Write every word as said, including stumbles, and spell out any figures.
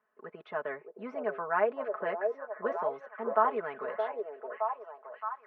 with each other using a variety of clicks, whistles, and body language.